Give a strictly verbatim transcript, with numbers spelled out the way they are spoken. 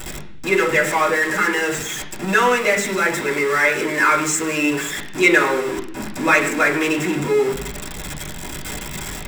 you know, their father, and kind of knowing that you liked women, right? And obviously, you know, like like many people,